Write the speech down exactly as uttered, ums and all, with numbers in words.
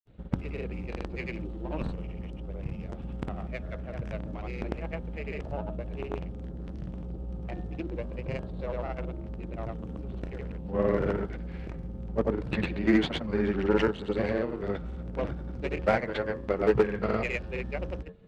What are the things to use some of these reserves that they have? Uh, well, they back of them, but I didn't know.